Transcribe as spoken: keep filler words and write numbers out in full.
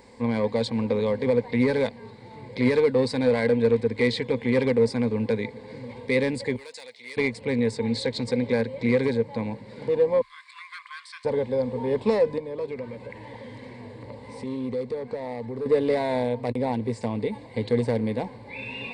అవకాశం ఉంటుంది కాబట్టి వాళ్ళకి క్లియర్గా క్లియర్గా డోస్ అనేది రాయడం జరుగుతుంది. కేస్ షీట్లో క్లియర్గా డోస్ అనేది ఉంటుంది. పేరెంట్స్కి కూడా చాలా క్లియర్గా ఎక్స్ప్లెయిన్ చేస్తాం, ఇన్స్ట్రక్షన్స్ అన్ని క్లియర్ క్లియర్గా చెప్తాము. జరగట్లేదు అంటుంది, ఎట్లా దీన్ని ఎలా చూడాలి? సి ఇదైతే ఒక బురద జల్లే పనిగా అనిపిస్తూ ఉంది హెచ్ఓడి సార్ మీద.